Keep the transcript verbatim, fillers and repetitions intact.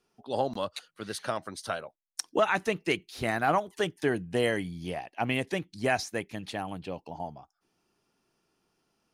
Oklahoma for this conference title? Well, I think they can. I don't think they're there yet. I mean, I think, yes, they can challenge Oklahoma.